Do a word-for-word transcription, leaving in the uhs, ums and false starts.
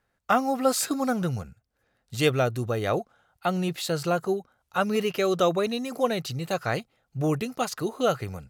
आं अब्ला सोमोनांदोंमोन जेब्ला दुबाईआव आंनि फिसाज्लाखौ आमेरिकायाव दावबायनायनि गनायथिनि थाखाय बर्डिं पासखौ होआखैमोन।